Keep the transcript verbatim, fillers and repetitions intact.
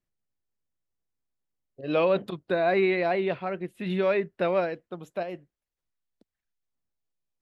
اللي هو انتوا بتاع اي اي حركه سي جي اي انت انت مستعد.